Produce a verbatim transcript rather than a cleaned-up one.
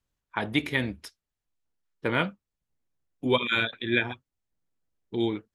هديك هنت. تمام. واللي هقول